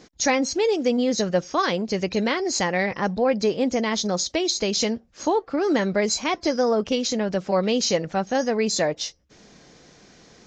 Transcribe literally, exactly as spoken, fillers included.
Transmitting the news of the find to the command center aboard the International Space Station, full crew members head to the location of the formation for further research.